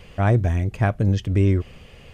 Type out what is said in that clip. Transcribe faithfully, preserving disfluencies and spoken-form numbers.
iBank happens to be